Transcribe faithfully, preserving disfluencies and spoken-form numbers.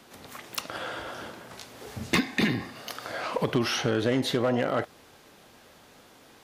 Otóż zainicjowanie